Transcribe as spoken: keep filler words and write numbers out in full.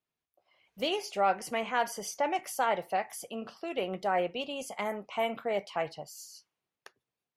These drugs may have systemic side effects including diabetes and pancreatitis.